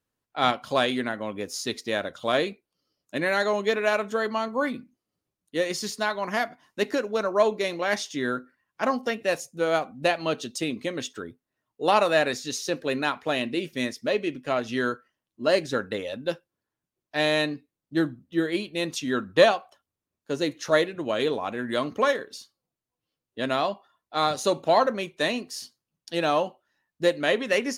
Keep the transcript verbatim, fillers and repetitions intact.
uh, Clay. You're not going to get sixty out of Clay, and you're not going to get it out of Draymond Green. Yeah, it's just not going to happen. They couldn't win a road game last year. I don't think that's the, that much of team chemistry. A lot of that is just simply not playing defense, maybe because your legs are dead and you're you're eating into your depth because they've traded away a lot of young players. You know, uh, so part of me thinks, you know, that maybe they just